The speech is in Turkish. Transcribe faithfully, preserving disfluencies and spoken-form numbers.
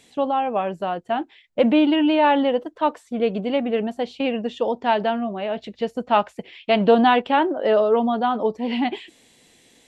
metrolar var zaten. E, belirli yerlere de taksiyle gidilebilir. Mesela şehir dışı otelden Roma'ya açıkçası taksi. Yani dönerken e, Roma'dan otele